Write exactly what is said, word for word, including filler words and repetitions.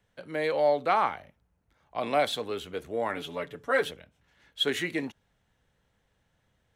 may all die, unless Elizabeth Warren is elected president. So she can